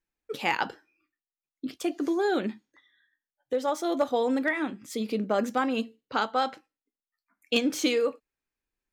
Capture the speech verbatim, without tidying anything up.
cab. You could take the balloon. There's also the hole in the ground, so you can Bugs Bunny pop up into